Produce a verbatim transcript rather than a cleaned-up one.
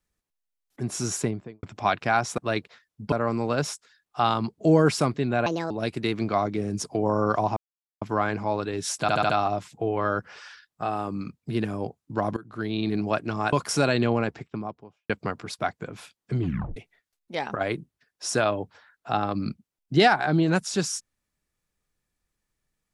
And this is the same thing with the podcast, like better on the list, um, or something that I know, like a David Goggins, or I'll have Ryan Holiday's stuff, or, um, you know, Robert Greene and whatnot. Books that I know when I pick them up will shift my perspective immediately. Yeah. Right. So, um, yeah, I mean, that's just,